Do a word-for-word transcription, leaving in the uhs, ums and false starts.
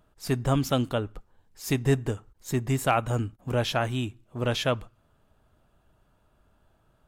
सिद्धम संकल्प, सिद्धिद्ध, सिद्धि साधन, वृषाही, वृषभ।